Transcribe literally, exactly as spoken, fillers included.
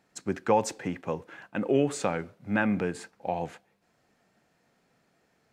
with God's people and also members of